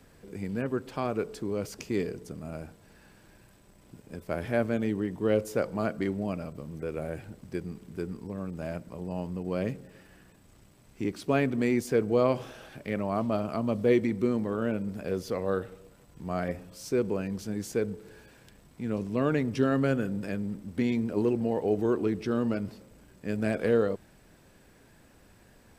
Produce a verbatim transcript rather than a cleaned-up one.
He never taught it to us kids, and I, if I have any regrets, that might be one of them, that I didn't, didn't learn that along the way. He explained to me, he said, well, you know, I'm a, I'm a baby boomer, and as are my siblings, and he said, you know, learning German and, and being a little more overtly German in that era